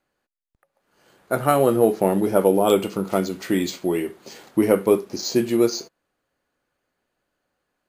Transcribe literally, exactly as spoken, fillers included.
At Highland Hill Farm, we have a lot of different kinds of trees for you. We have both deciduous